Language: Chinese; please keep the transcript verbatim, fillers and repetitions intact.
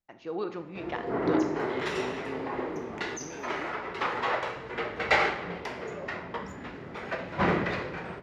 感觉，我有这种预感。